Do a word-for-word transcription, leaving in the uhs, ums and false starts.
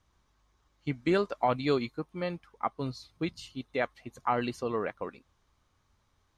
He built audio equipment upon which he taped his early solo recordings.